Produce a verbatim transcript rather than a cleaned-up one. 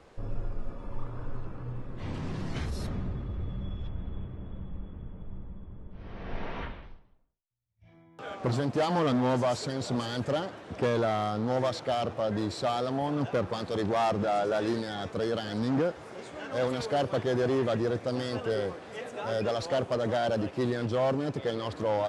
Presentiamo la nuova Sense Mantra, che è la nuova scarpa di Salomon per quanto riguarda la linea trail running. È una scarpa che deriva direttamente eh, dalla scarpa da gara di Kilian Jornet, che è il nostro